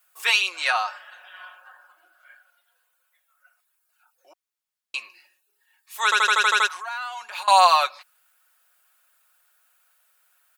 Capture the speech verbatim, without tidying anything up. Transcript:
Vania. Waiting for the groundhog.